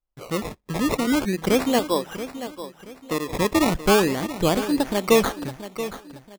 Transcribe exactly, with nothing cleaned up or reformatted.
Ζούσε ένας μικρός λαγός. Περισσότερο απ' όλα του άρεσαν τα φραγκόσικα.